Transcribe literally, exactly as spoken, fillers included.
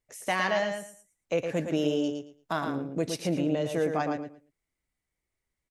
status. It could be, um, which can be measured by